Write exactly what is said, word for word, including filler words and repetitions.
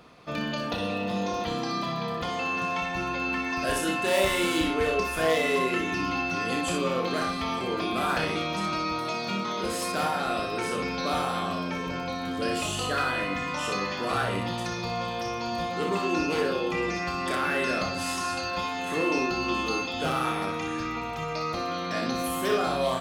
As the day will fade into a wrathful night, the stars above, they shine so bright. The moon will guide us through the dark and fill our